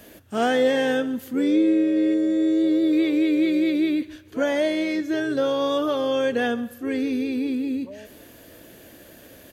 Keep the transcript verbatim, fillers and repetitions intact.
I am free. Praise the Lord, I'm free.